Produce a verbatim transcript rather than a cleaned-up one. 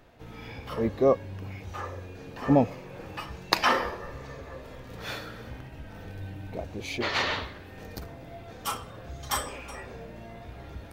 Wake up. Come on. Got this shit.